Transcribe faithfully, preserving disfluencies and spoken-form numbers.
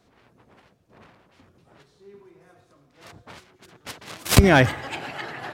I see we have some guest speakers. I